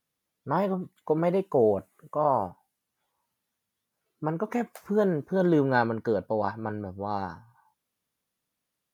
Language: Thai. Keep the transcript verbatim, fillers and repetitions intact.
ไม่ ก็ ก็ไม่ได้โกรธ ก็ มันก็แค่เพื่อน เพื่อนลืมงานวันเกิดเปล่าวะ มันแบบว่า